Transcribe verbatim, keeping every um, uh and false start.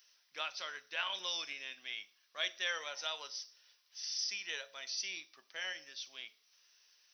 God started downloading in me right there as I was seated at my seat preparing this week.